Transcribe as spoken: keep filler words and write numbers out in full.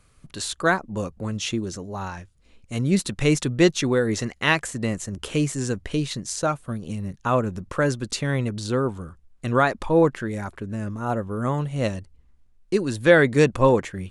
to scrapbook when she was alive and used to paste obituaries and accidents and cases of patient suffering in and out of the Presbyterian Observer and write poetry after them out of her own head. It was very good poetry.